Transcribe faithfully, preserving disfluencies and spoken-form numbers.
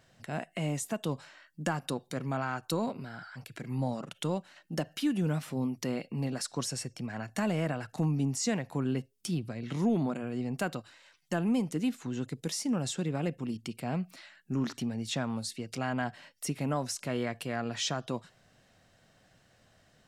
è stato dato per malato, ma anche per morto, da più di una fonte nella scorsa settimana. Tale era la convinzione collettiva, il rumore era diventato talmente diffuso che persino la sua rivale politica, l'ultima diciamo Svetlana Tsikhanovskaya, che ha lasciato